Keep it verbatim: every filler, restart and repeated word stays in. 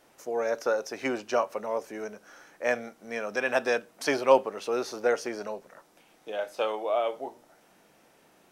For it's a it's a huge jump for Northview, and and you know they didn't have their season opener, so this is their season opener. Yeah, so uh, we're,